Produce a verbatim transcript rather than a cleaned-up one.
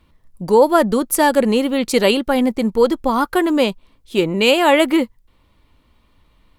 கோவா தூத்சாகர் நீர்வீழ்ச்சி ரயில் பயணத்தின் போது பாக்கணுமே, என்னே அழகு.